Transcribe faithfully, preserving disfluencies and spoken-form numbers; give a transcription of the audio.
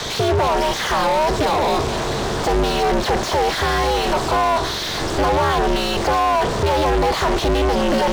พี่บอกเลยค่ะว่าเดี๋ยวจะมีเงินชดเชยให้แล้วก็ระหว่างนี้ก็ยังไม่ทำที่นี่หนึ่งเดือน